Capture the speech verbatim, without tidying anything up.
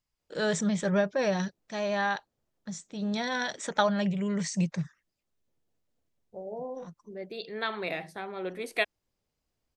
Eh, semester berapa ya? Kayak mestinya setahun lagi lulus gitu. Oh, Aku. berarti enam ya sama Lutfi sekarang.